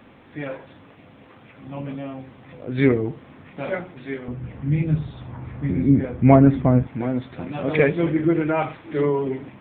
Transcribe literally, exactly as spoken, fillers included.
пять, nominal zero. Yeah. Zero. Minus minus, minus five. Minus ten. Okay. That will be good enough to